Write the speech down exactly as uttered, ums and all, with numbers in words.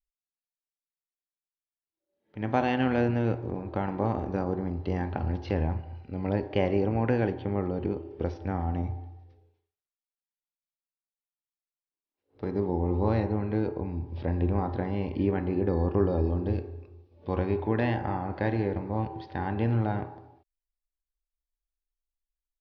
പിന്നെ പറയാനുള്ളതെന്ന് കാണുമ്പോൾ ഇതാ ഒരു മിനിറ്റ് ഞാൻ കാണിച്ചു തരാം. നമ്മൾ കാരിയർ മോഡ് കളിക്കുമ്പോൾ ഉള്ളൊരു പ്രശ്നമാണ്. അപ്പോൾ ഇത് വോൾവോ ആയതുകൊണ്ട് ഫ്രണ്ടിൽ മാത്രമേ ഈ വണ്ടിക്ക് ഡോറുള്ളൂ. അതുകൊണ്ട് പുറകിൽ കൂടെ ആൾക്കാർ കയറുമ്പോൾ സ്റ്റാൻഡിൽ നിന്നുള്ള